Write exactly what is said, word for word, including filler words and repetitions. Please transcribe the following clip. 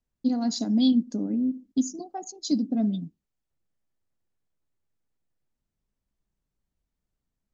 Relaxamento, e isso não faz sentido para mim.